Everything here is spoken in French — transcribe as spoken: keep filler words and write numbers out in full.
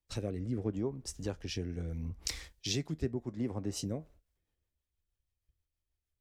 à travers les livres audio, c'est-à-dire que je le, j'écoutais beaucoup de livres en dessinant.